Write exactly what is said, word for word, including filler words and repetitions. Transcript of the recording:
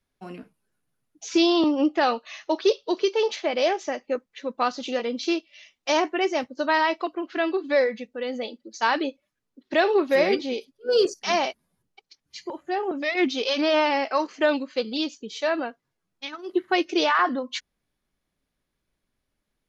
Sim, então, o que, o que tem diferença, que eu, tipo, posso te garantir, é, por exemplo, tu vai lá e compra um frango verde, por exemplo, sabe? O frango verde, Que isso? é, tipo, o frango verde, ele é, ou frango feliz, que chama, é um que foi criado, tipo,